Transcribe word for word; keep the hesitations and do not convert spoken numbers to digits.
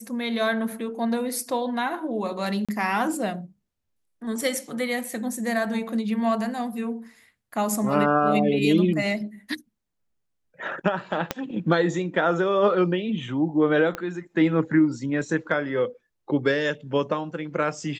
melhor no frio quando eu estou na rua. Agora em casa, não sei se poderia ser considerado um ícone de moda, não, viu? Calça moletom Ah, e eu meia no nem. pé. Mas em casa eu, eu nem julgo. A melhor coisa que tem no friozinho é você ficar ali, ó, coberto, botar um trem pra assistir